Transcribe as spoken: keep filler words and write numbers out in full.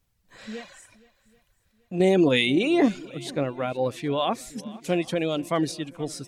Yes. Namely, I'm just going to rattle a few off. twenty twenty-one Pharmaceutical